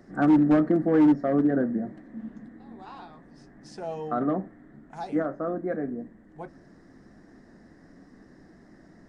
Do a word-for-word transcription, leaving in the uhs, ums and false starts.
I'm working for in Saudi Arabia. Oh wow! So hello. Hi. Yeah, Saudi Arabia. What?